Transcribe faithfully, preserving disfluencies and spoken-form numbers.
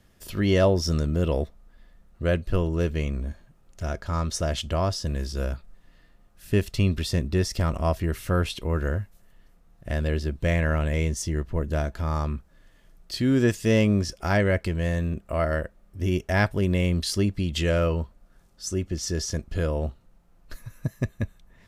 three L's in the middle. red pill living dot com slash Dawson is a fifteen percent discount off your first order. And there's a banner on A N C report dot com. Two of the things I recommend are the aptly named Sleepy Joe Sleep Assistant pill.